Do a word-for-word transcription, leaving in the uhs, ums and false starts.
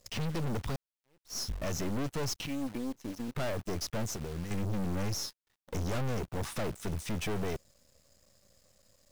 Kingdom of the Planet of the Apes. As a ruthless king builds his empire at the expense of the remaining human race, a young ape will fight for the future of apes.